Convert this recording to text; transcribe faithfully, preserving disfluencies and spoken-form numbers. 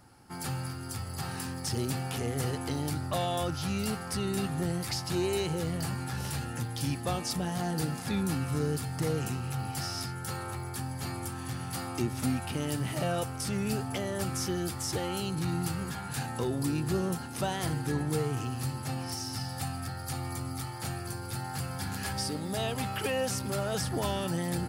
Take care in all you do next year, and keep on smiling through the days. If we can help to entertain you, oh, we will find the ways. So Merry Christmas, one and